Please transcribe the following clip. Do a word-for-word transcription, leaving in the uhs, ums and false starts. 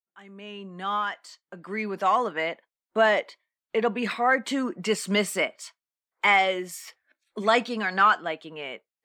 I may not agree with all of it, but it'll be hard to dismiss it as liking or not liking it.